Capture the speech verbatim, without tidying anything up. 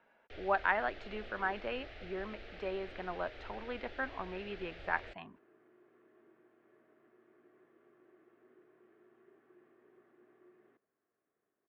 what I like to do for my day, your day is going to look totally different or maybe the exact same.